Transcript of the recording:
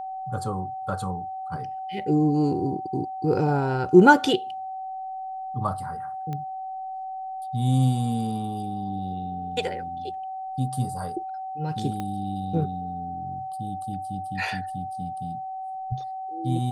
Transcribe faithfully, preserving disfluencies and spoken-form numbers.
ダチョウ、ダチョウ。はい。えう、う、う、う、あー、うまき。うまき、はいはい。うん。きだよ、き。き、き、きです。はい。うまき。うん。き、き、き、き、き、き、き、き、き、き、